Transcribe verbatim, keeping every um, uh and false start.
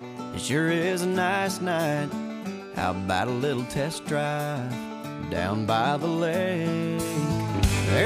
It sure is a nice night. How about a little test drive down by the lake?